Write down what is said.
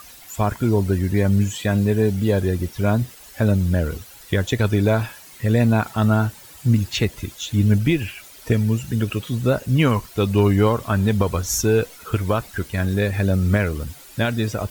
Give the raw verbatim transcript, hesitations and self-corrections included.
farklı yolda yürüyen müzisyenleri bir araya getiren Helen Merrill. Gerçek adıyla Helena Anna Milcetic. yirmi bir Temmuz bin dokuz yüz otuzda New York'ta doğuyor. Anne babası Hırvat kökenli Helen Merrill'ın. Neredeyse